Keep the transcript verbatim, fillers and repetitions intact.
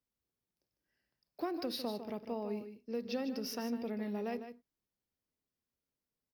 Quanto sopra, poi, leggendo sempre nella lettera